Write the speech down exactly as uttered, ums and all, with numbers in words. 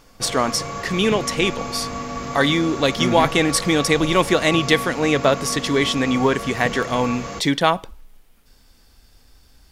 Restaurants, communal tables. Are you, like, you mm-hmm. walk in, it's a communal table, you don't feel any differently about the situation than you would if you had your own two-top?